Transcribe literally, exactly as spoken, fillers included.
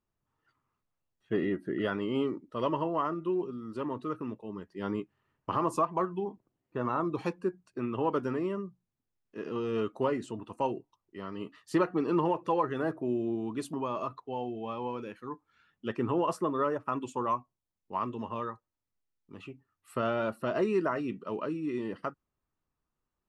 في إيه؟ في يعني ايه طالما هو عنده ال- زي ما قلت لك المقومات يعني. محمد صلاح برضو كان عنده حته ان هو بدنيا آه، كويس ومتفوق يعني. سيبك من ان هو اتطور هناك وجسمه بقى اقوى و- و- والى اخره، لكن هو اصلا رايح عنده سرعه وعنده مهاره. ماشي. ف... فاي لعيب او اي حد